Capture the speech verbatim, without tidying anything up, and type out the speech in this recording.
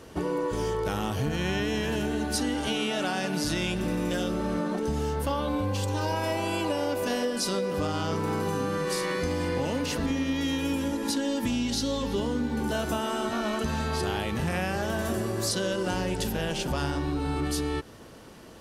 Da hörte er ein Singen von steiler Felsenwand und spürte, wie so wunderbar sein Herzeleid verschwand.